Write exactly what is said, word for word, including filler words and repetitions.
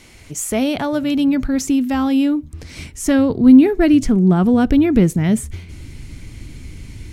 say elevating your perceived value. So when you're ready to level up in your business,